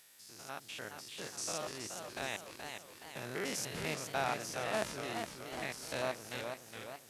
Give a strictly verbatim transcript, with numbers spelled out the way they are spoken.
I'm sure I'm sure so and the reason came about is that we